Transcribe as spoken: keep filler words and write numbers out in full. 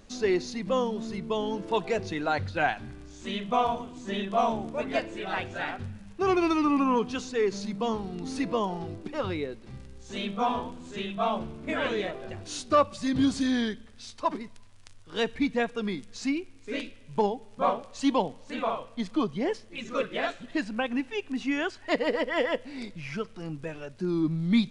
Say, c'est bon, c'est bon, forgets it like that. C'est bon, c'est bon, forgets it like that. No, no, no, no, no, no, no, just say, c'est bon, c'est bon, period. C'est bon, c'est bon, period. Stop the music, stop it. Repeat after me. See? See. Bon. Bon. Si bon. Si bon. It's good, yes? It's good, yes? It's magnifique, messieurs. Je t'embête de meet